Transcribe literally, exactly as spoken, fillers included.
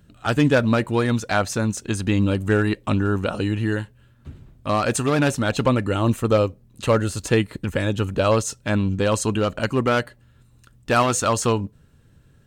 I think that Mike Williams' absence is being like very undervalued here. Uh, it's a really nice matchup on the ground for the Chargers to take advantage of Dallas, and they also do have Eckler back. Dallas also